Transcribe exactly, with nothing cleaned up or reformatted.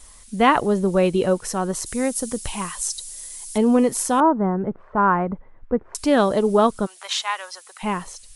That was the way the oak saw the spirits of the past, and when it saw them it sighed, but still it welcomed the shadows of the past.